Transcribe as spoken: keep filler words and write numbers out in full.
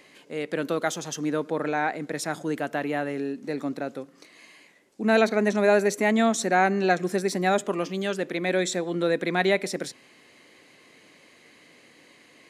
eh, pero en todo caso es asumido por la empresa adjudicataria del, del contrato. Una de las grandes novedades de este año serán las luces diseñadas por los niños de primero y segundo de primaria que se presentan.